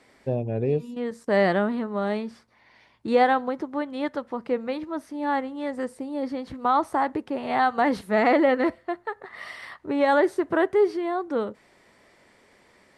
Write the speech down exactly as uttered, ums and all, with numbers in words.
É, não era isso? Isso, eram irmãs. E era muito bonito, porque mesmo senhorinhas assim, a gente mal sabe quem é a mais velha, né? E elas se protegendo.